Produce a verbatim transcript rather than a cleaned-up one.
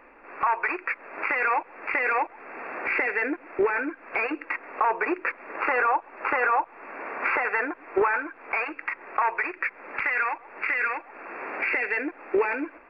oblique zero zero seven one eight oblique zero zero seven one eight oblique zero zero seven one